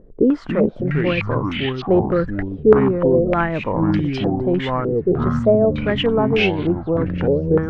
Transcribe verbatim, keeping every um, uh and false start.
These traits and foibles made Burke peculiarly liable to temptations which assail pleasure-loving and weak-willed boys.